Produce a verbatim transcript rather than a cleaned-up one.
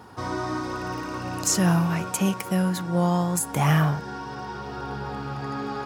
So I take those walls down